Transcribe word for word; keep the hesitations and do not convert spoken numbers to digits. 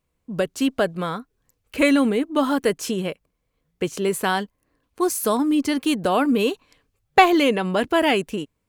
بچی پدما کھیلوں میں بہت اچھی ہے۔ پچھلے سال وہ سو میٹر کی دوڑ میں پہلے نمبر پر آئی تھی۔